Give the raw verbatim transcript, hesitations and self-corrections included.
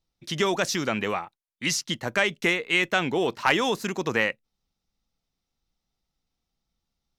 起業家集団では意識高い系英単語を多用することで